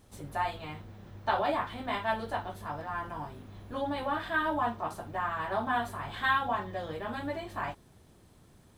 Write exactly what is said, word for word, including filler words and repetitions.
สินใจไงแต่ว่าอยากให้แม็กรู้จักรักษาเวลาหน่อยรู้ไหมว่าห้าวันต่อสัปดาห์แล้วมาสายห้าวันเลยแล้วมันไม่ได้สาย